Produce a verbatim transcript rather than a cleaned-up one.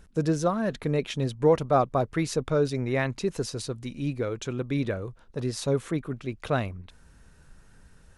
The desired connection is brought about by presupposing the antithesis of the ego to libido that is so frequently claimed.